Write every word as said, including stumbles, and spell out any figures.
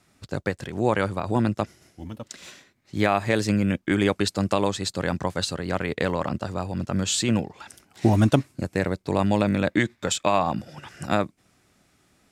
Petri Vuorio, hyvää huomenta. Huomenta. Ja Helsingin yliopiston taloushistorian professori Jari Eloranta, hyvää huomenta myös sinulle. Huomenta. Ja tervetuloa molemmille Ykkösaamuun.